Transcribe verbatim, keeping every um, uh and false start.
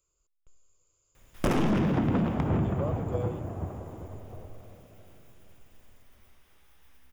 Ивангай.